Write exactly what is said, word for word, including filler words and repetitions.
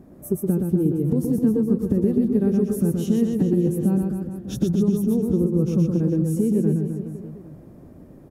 Старкнете. После того, как таверный пирожок сообщает Ария Старк, что Джон Сноу провозглашен королем Севера,